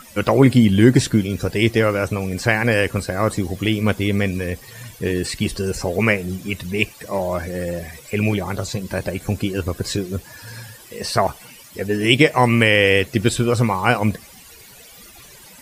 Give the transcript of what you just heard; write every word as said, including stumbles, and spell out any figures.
Jeg vil dårligt give lykkeskylden for det. Det har været sådan nogle interne konservative problemer, det men øh, skiftede formand i et væk og øh, alle mulige andre ting, der, der ikke fungerede for partiet. Så jeg ved ikke, om øh, det betyder så meget, om